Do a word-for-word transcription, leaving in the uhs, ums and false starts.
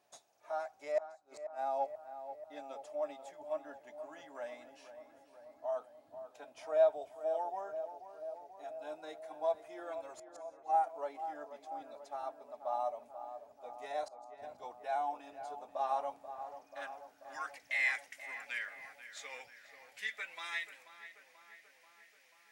hot gases now in the twenty-two hundred degree range are can travel forward, and then they come up here, and there's a slot right here between the top and the bottom. The gas can go down into the bottom and work aft from there. So keep in mind